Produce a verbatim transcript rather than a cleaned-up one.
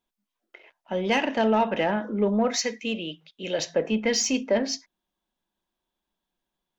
Al llarg de l'obra, l'humor satíric i les petites cites